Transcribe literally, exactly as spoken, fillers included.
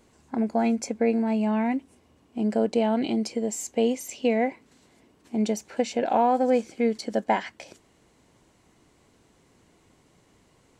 I'm going to bring my yarn and go down into the space here and just push it all the way through to the back.